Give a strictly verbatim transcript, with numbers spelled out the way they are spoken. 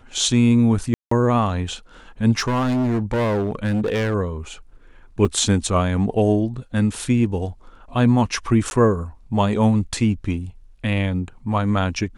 seeing with your eyes, and trying your bow and arrows. But since I am old and feeble, I much prefer my own tepee and my magic